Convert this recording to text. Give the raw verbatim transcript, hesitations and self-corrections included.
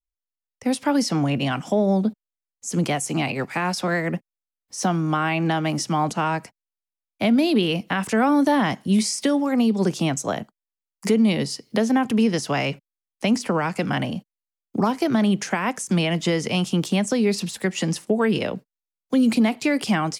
There's probably some waiting on hold, some guessing at your password, some mind-numbing small talk. And maybe, after all of that, you still weren't able to cancel it. Good news, it doesn't have to be this way. Thanks to Rocket Money. Rocket Money tracks, manages, and can cancel your subscriptions for you. When you connect your accounts,